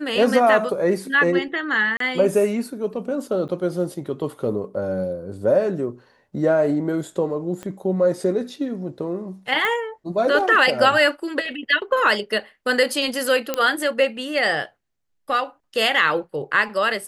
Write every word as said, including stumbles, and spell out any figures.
Também o Exato, é metabolismo isso. não É, aguenta mas é mais. isso que eu tô pensando. Eu tô pensando assim, que eu tô ficando é, velho e aí meu estômago ficou mais seletivo. Então, É, não vai dar, total. É igual cara. eu com bebida alcoólica. Quando eu tinha dezoito anos, eu bebia qualquer álcool. Agora,